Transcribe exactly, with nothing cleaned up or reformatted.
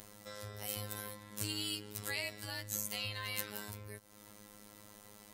I am a deep red blood stain. I am a